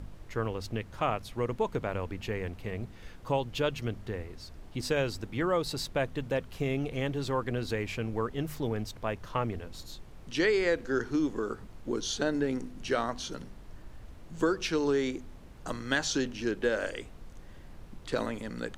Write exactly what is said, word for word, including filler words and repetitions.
Journalist Nick Kotz wrote a book about L B J and King called Judgment Days. He says the Bureau suspected that King and his organization were influenced by communists. J. Edgar Hoover was sending Johnson virtually a message a day telling him that